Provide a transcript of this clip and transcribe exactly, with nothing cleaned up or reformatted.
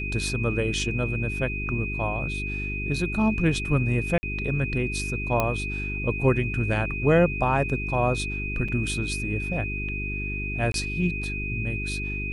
Assimilation of an effect to a cause is accomplished when the effect imitates the cause according to that whereby the cause produces the effect. As heat makes